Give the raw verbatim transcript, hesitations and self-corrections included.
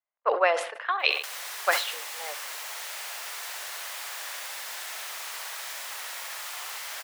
But where's the kite? Questioned Ned.